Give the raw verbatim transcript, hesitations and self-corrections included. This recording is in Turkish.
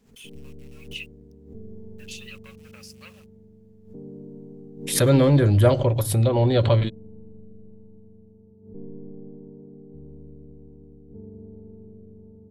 Her şey yapabilir aslında ama. İşte ben de onu diyorum. Can korkusundan onu yapabilir.